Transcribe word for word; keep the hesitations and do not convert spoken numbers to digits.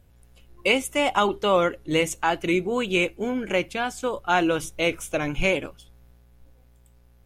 Este autor les atribuye un rechazo a los extranjeros.